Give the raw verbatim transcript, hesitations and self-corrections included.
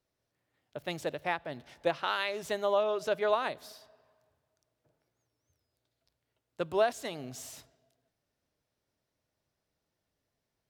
of things that have happened, the highs and the lows of your lives, the blessings